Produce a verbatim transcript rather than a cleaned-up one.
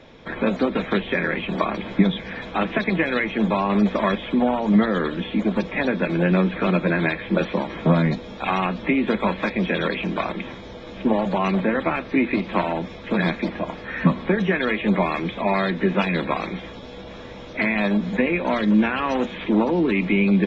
Those are first-generation bombs. Yes. Uh, second-generation bombs are small M I R Vs. You can put ten of them in the nose cone of an M X missile. Right. Uh, these are called second-generation bombs. Small bombs that are about three feet tall, two and a half feet tall. Huh. Third-generation bombs are designer bombs. And they are now slowly being